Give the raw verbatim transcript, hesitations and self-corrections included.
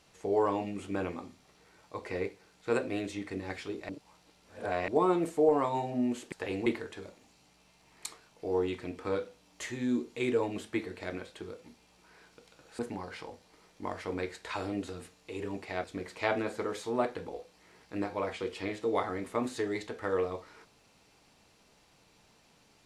four ohms minimum. Okay, so that means you can actually add uh, one four ohm stained speaker to it. Or you can put two eight ohm speaker cabinets to it. With Marshall. Marshall makes tons of eight ohm cabinets, makes cabinets that are selectable, and that will actually change the wiring from series to parallel.